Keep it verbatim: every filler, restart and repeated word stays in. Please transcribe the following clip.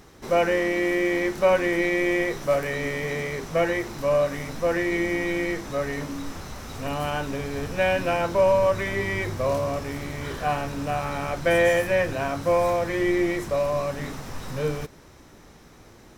Buddy, buddy, buddy, buddy, buddy, buddy, buddy. Na na na body, body, and na bed, na body, body.